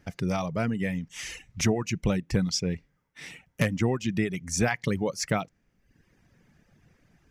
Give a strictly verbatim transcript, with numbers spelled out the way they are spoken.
after the Alabama game, Georgia played Tennessee. And Georgia did exactly what Scott